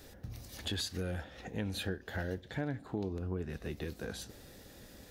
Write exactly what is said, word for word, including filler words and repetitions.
just the insert card. Kind of cool the way that they did this.